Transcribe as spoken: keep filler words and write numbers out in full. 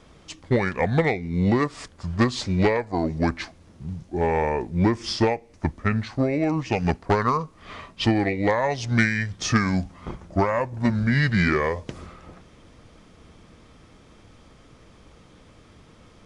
point, I'm going to lift this lever, which uh, lifts up the pinch rollers on the printer, so it allows me to grab the media